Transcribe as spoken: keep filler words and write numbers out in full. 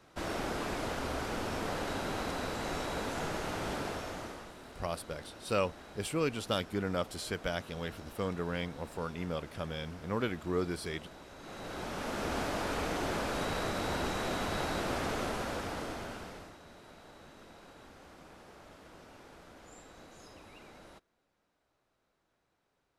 prospects. So it's really just not good enough to sit back and wait for the phone to ring or for an email to come in. In order to grow this agent,